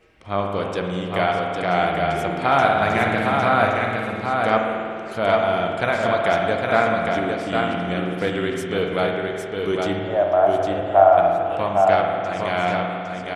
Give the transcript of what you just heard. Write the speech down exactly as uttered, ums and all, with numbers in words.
เขาก็จะมีการการสัมภาษณ์รายงานการสัมภาษณ์กับคณะกรรมการเลือกตั้งอยู่ที่เมืองเฟเดริกสเบิร์กเบอร์จินเบอร์จินพร้อมกับรายงาน